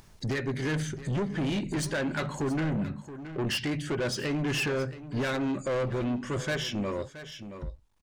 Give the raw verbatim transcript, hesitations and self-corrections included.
Der Begriff Yuppie ist ein Akronym und steht für das englische Young Urban Professional.